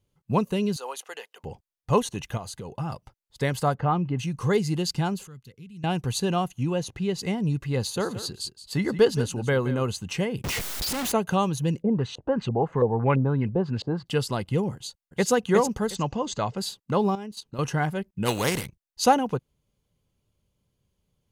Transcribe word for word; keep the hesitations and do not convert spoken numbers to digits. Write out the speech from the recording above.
One thing is always predictable. Postage costs go up. Stamps dot com gives you crazy discounts for up to eighty-nine percent off U S P S and U P S services, services. so your so business, business will barely will notice the change. Stamps dot com has been indispensable for over one million businesses just like yours. It's like your it's, own personal post office. No lines, no traffic, no waiting. Sign up with